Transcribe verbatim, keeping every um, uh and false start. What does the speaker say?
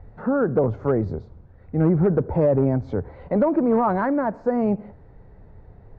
heard those phrases. You know, you've heard the pat answer. And don't get me wrong, I'm not saying